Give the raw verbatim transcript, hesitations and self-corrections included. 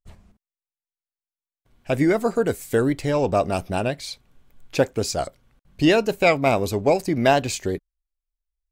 Have you ever heard a fairy tale about mathematics? Check this out. Pierre de Fermat was a wealthy magistrate